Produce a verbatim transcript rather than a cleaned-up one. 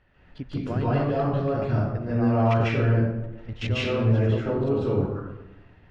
Keep the blind down until I come, and then thou art assured, and show them that his trouble is over.